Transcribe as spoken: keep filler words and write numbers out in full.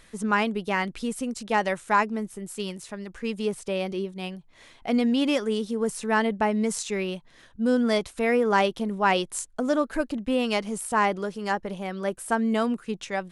His mind began piecing together fragments and scenes from the previous day and evening, and immediately he was surrounded by mystery, moonlit, fairy-like and white, a little crooked being at his side looking up at him like some gnome creature of